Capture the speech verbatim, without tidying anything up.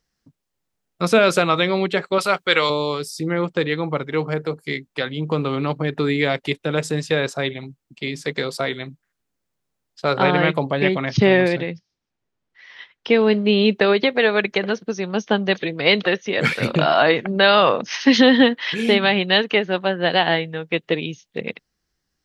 No sé, o sea, no tengo muchas cosas, pero sí me gustaría compartir objetos que, que alguien cuando ve un objeto diga, aquí está la esencia de Silent, aquí se quedó Silent. O sea, Silent me Ay, acompaña qué con esto, no sé. chévere. Qué bonito. Oye, pero ¿por qué nos pusimos tan deprimentes, cierto? Ay, no. ¿Te imaginas que eso pasara? Ay, no, qué triste.